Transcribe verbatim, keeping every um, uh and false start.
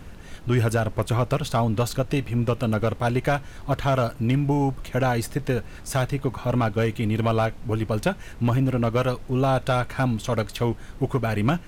दुई हजार पचहत्तर साउन दस गते भीमदत्त नगरपालिका अठार निम्बु खेडा स्थित साथीको घरमा गएकी निर्मला भोलिपल्ट महेन्द्रनगर उलाटाखाम सडक छेउ उखुबारीमा